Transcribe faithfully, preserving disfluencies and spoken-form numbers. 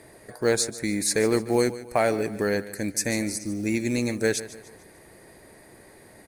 Recipe: Sailor Boy pilot bread contains leavening and vegetables.